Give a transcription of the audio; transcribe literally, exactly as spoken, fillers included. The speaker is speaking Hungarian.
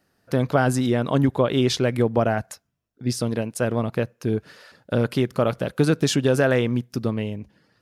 kvázi ilyen anyuka és legjobb barát viszonyrendszer van a kettő két karakter között, és ugye az elején mit tudom én,